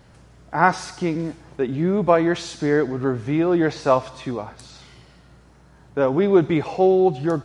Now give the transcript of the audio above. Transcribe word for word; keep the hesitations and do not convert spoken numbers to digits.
asking that you, by your Spirit, would reveal yourself to us, that we would behold your